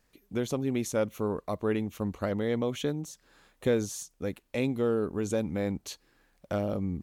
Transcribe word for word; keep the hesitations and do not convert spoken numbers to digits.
there's something to be said for operating from primary emotions, because like anger, resentment, um,